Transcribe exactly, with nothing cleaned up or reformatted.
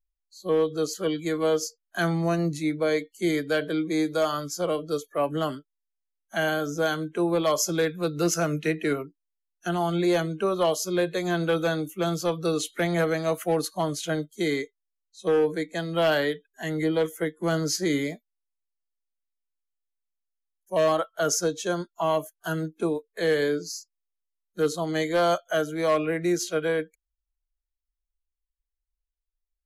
So this will give us m one g by k. That will be the answer of this problem, as m two will oscillate with this amplitude, and only m two is oscillating under the influence of the spring having a force constant k. So we can write angular frequency for S H M of m two is this omega, as we already studied,